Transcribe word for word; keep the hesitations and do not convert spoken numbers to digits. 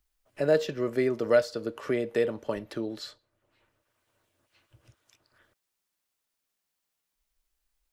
And that should reveal the rest of the Create Datum Point tools.